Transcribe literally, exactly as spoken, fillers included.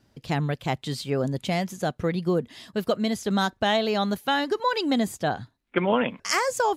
the camera catches you, and the chances are pretty good. We've got Minister Mark Bailey on the phone. Good morning, Minister. Good morning. As of